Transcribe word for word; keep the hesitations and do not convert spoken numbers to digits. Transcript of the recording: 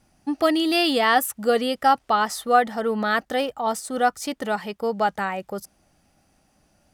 कम्पनीले ह्यास गरिएका पासवर्डहरू मात्रै असुरक्षित रहेको बताएको छ।